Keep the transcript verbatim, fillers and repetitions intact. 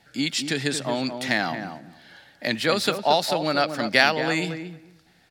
each to his own town. And Joseph also went up from Galilee